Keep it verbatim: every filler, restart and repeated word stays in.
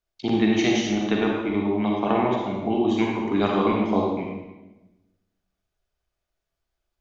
Инде ничәнче мәртәбә куелуына карамастан, ул үзенең популярлыгын югалтмый.